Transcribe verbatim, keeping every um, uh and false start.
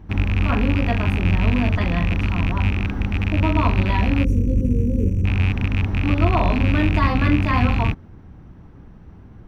ก่อนที่มึงจะตัดสินใจว่ามึงจะแต่งงานกับเขาอะกูก็บอกมึงแล้วให้มึงคิดดีๆมึงก็บอกว่ามึงมั่นใจมั่นใจว่าเขา